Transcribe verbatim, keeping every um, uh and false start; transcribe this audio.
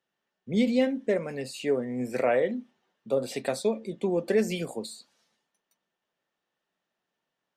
Miriam permaneció en Israel, donde se casó y tuvo tres hijos.